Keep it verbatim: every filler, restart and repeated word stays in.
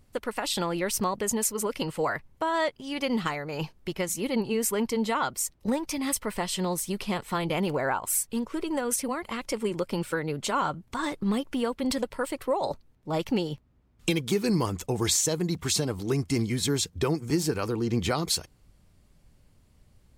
the professional your small business was looking for. But you didn't hire me because you didn't use LinkedIn Jobs. LinkedIn has professionals you can't find anywhere else, including those who aren't actively looking for a new job, but might be open to the perfect role, like me. In a given month, over seventy percent of LinkedIn users don't visit other leading job sites.